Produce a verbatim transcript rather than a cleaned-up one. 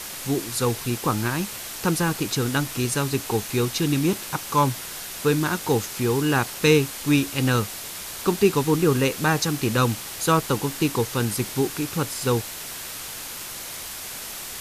vụ dầu khí Quảng Ngãi tham gia thị trường đăng ký giao dịch cổ phiếu chưa niêm yết Upcom với mã cổ phiếu là pê quy en. Công ty có vốn điều lệ ba trăm tỷ đồng do Tổng công ty Cổ phần Dịch vụ Kỹ thuật Dầu